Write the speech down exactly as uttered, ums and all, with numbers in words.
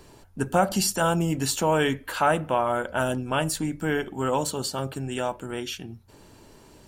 The Pakistani destroyer "Khaibar" and minesweeper were also sunk in the operation.